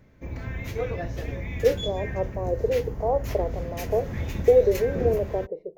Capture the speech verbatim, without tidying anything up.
Utrecht hat mei it Ryk ôfspraken makke oer de wynmûnepartisiteit.